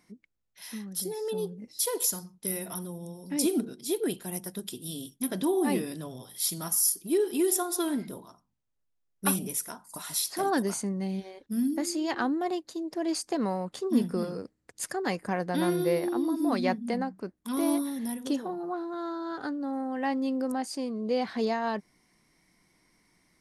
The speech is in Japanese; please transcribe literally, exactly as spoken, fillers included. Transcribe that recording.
そうちです、なみに、そうです。千秋さんって、あの、はい。ジム、ジム行かれた時に、なんかどうはい。いうのをします有、有酸素運動がメあ、インですか？こう走ったりそうですとか。ね。うー私、あん。んまり筋トレしても筋うん、うん。肉つかない体うなんで、あんーん、まもうやっうん、うん、てなくって、うん。ああ、なるほ基本ど。は、あの、ランニングマシンで速